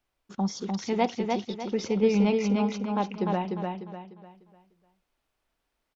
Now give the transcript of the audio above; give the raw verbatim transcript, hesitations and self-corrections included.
offensif, très athlétique, possédait une excellente frappe de balle.